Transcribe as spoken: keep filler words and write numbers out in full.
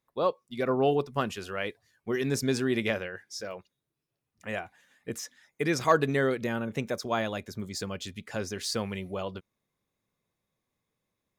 well, you got to roll with the punches, right? We're in this misery together. So yeah, it's, it is hard to narrow it down. And I think that's why I like this movie so much, is because there's so many well